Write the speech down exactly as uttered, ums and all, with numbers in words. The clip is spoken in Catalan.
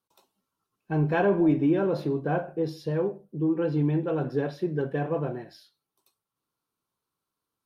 Encara avui dia la ciutat és seu d'un regiment de l'exèrcit de terra danès.